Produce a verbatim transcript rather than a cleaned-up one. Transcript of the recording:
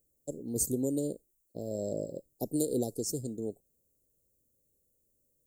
मुस्लिमों ने अपने इलाके से हिंदुओं को